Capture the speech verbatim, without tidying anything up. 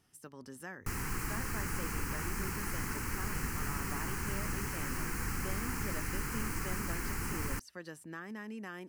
Dessert. Start by saving thirty-three percent discount on our body care and candles. Then get a fifteen spin bunch of tulips for just nine ninety-nine